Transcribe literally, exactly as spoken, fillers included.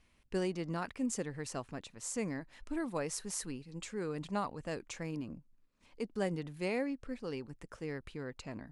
Billy did not consider herself much of a singer, but her voice was sweet and true and not without training. It blended very prettily with the clear, pure tenor.